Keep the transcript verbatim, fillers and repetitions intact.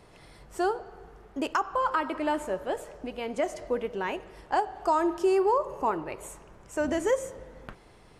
So, the upper articular surface, we can just put it like a concavo convex. So, this is